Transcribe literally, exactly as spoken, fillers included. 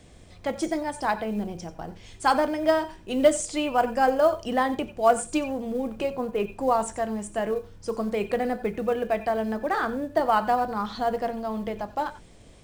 ఖచ్చితంగా స్టార్ట్ అయిందనే చెప్పాలి. సాధారణంగా ఇండస్ట్రీ వర్గాల్లో ఇలాంటి పాజిటివ్ మూడ్కే కొంత ఎక్కువ ఆస్కారం ఇస్తారు. సో కొంత ఎక్కడైనా పెట్టుబడులు పెట్టాలన్నా కూడా అంత వాతావరణం ఆహ్లాదకరంగా ఉంటే తప్ప